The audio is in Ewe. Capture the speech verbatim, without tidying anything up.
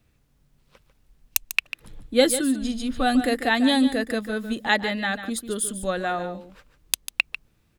Yesu dzidzi ƒe ŋkekea nye ŋkeke vevi aɖe na kristosubɔlawo.